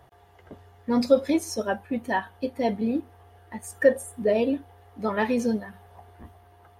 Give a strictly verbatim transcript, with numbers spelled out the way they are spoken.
L'entreprise sera plus tard établie à Scottsdale dans l'Arizona.